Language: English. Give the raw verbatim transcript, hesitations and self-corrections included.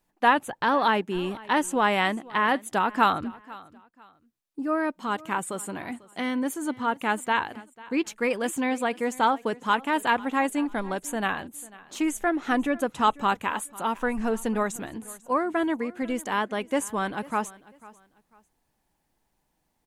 That's L I B S Y N ads dot com. You're a podcast listener, and this is a podcast ad. Reach great listeners like yourself with podcast advertising from Libsyn Ads. Choose from hundreds of top podcasts offering host endorsements, or run a reproduced ad like this one across